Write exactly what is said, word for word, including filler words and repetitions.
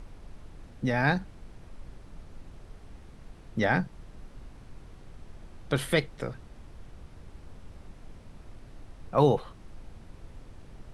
Ya, ya, perfecto. Oh,